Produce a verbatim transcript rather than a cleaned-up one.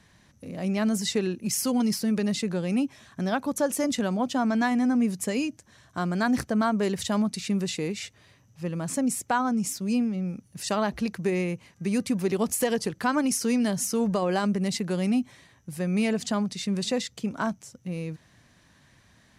העניין הזה של איסור הניסויים בנשק גרעיני. אני רק רוצה לציין שלמרות שהאמנה איננה מבצעית, האמנה נחתמה ב-אלף תשע מאות תשעים ושש, ולמעשה מספר הניסויים, אם אפשר להקליק ב- ביוטיוב ולראות סרט של כמה ניסויים נעשו בעולם בנשק גרעיני, ומ-אלף תשע מאות תשעים ושש כמעט...